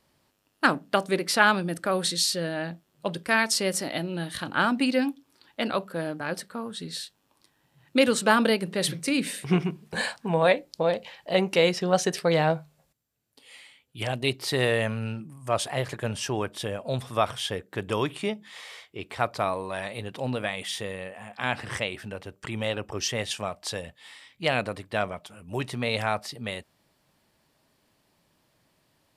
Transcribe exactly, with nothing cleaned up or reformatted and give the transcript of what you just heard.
Nou, dat wil ik samen met COSIS uh, op de kaart zetten en uh, gaan aanbieden. En ook uh, buiten COSIS. Middels baanbrekend perspectief. Mooi, mooi. En Kees, hoe was dit voor jou? Ja, dit uh, was eigenlijk een soort uh, onverwachts uh, cadeautje. Ik had al uh, in het onderwijs uh, aangegeven dat het primaire proces wat, uh, ja, dat ik daar wat moeite mee had met